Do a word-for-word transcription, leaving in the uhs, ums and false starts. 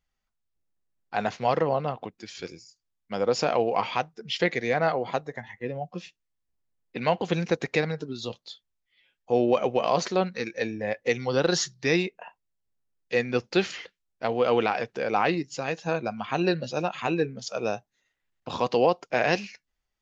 انا في مره وانا كنت في المدرسه او أو حد مش فاكر يعني انا او حد كان حكى لي موقف. الموقف اللي انت بتتكلم انت بالظبط. هو هو اصلا ال- ال- المدرس اتضايق ان الطفل او او الع- العيل ساعتها لما حل المساله حل المساله بخطوات اقل